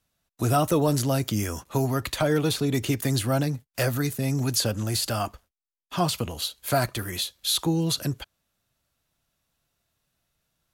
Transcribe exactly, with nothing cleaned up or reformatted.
Without the ones like you, who work tirelessly to keep things running, everything would suddenly stop. Hospitals, factories, schools, and